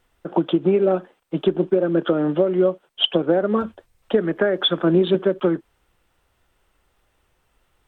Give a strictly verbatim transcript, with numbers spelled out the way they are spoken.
κοκκινίλα εκεί που πήραμε το εμβόλιο στο δέρμα και μετά εξαφανίζεται το